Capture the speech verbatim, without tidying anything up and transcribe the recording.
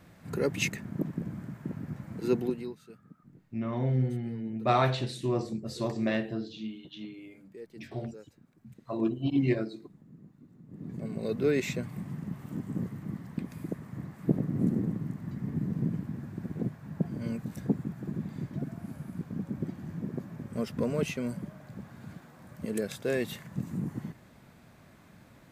Craptic заблудился. Não bate as suas, as suas metas de, de, de calorias. Он молодой еще. Можешь помочь ему или оставить.